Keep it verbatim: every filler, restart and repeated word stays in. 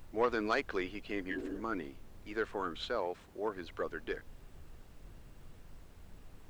More than likely, he came here for money, either for himself or his brother Dick.